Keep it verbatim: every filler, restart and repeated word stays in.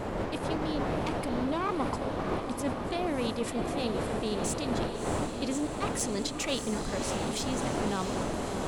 If you mean economical, it's a very different thing from being stingy. It is an excellent trait in a person if she is economical.